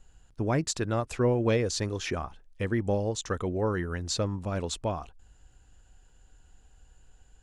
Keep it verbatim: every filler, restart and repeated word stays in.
The Whites did not throw away a single shot. Every ball struck a warrior in some vital spot.